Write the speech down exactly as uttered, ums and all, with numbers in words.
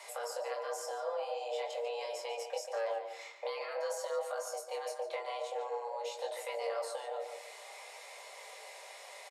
Faço graduação e já tive experiência com estágio. Minha graduação eu faço sistemas com internet no Instituto Federal São João.